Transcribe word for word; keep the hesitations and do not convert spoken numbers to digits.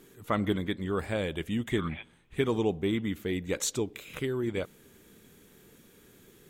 if I'm going to get in your head, if you can hit a little baby fade yet still carry that